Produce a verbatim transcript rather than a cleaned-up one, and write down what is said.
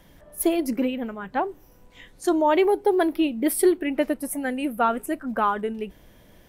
Sage green అనమాట. So body మొత్తం మనకి డిజిటల్ ప్రింట్ అయితే వచ్చేసిందండి. Wow, it's like garden leak.